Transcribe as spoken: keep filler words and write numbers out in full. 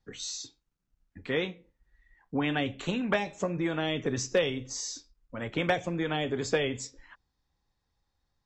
Okay? When I came back from the United States, when I came back from the United States,